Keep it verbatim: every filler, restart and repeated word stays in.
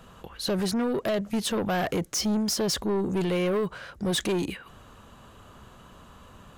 Så hvis nu, at vi to var et team, så skulle vi lave måske